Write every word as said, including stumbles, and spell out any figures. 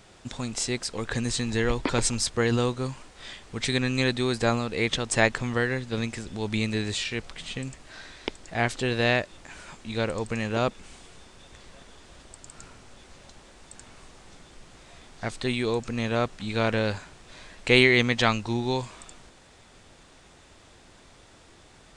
one point six or condition zero custom spray logo. What you're gonna need to do is download H L tag converter. The link is, will be in the description. After that, you gotta open it up. After you open it up, you gotta get your image on Google.